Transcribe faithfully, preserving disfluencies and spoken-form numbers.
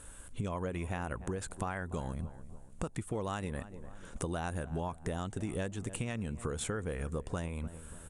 He already had a brisk fire going, but before lighting it, the lad had walked down to the edge of the canyon for a survey of the plain,